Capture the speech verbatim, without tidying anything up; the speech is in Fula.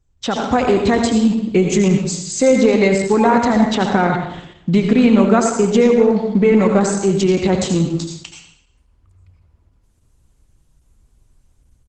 cappa e tati e juin sei je les bo latan caka digri nogas e jego be nogas e je tati.